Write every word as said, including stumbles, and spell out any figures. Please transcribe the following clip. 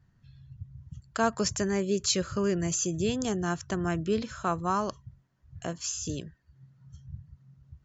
как установить чехлы на сиденья на автомобиль haval эф си